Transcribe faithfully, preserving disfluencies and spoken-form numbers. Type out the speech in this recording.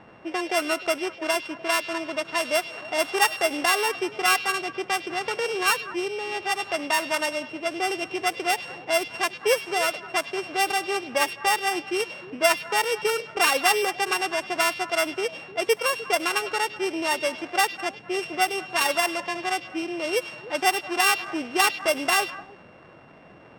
तुमको अनुरोध करिए पूरा चित्र आपको देखाइबे पूरा पेंडाल चित्र आप देखिपारे गोटे नुआ स्कीम नहीं पेंडाल बना जाए देखिपारे छत्तीसगढ़ छत्तीसगढ़ जो बस्तर रही बस्तर जो ट्राइबल लोक मैंने बसवास करती ये पूरा से थीम नि पूरा छत्तीसगढ़ ट्राइबल लोक थीम नहीं पूरा पूजा पेंडाल